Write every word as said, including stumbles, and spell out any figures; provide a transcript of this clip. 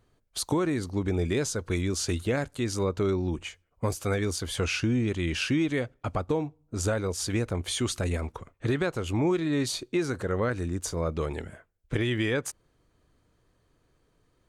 Вскоре из глубины леса появился яркий золотой луч. Он становился все шире и шире, а потом залил светом всю стоянку. Ребята жмурились и закрывали лица ладонями. «Привет!»